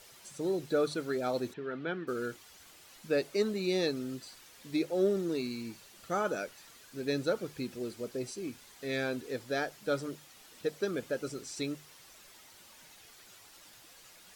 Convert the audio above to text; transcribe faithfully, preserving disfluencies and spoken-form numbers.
It's a little dose of reality to remember that in the end, the only product that ends up with people is what they see. And if that doesn't hit them, if that doesn't sink